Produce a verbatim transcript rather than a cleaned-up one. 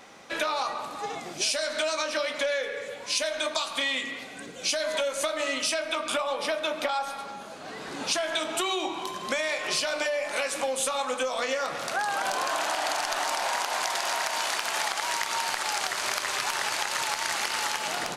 Chef de la majorité, chef de parti, chef de famille, chef de clan, chef de caste, chef de tout, mais jamais responsable de rien.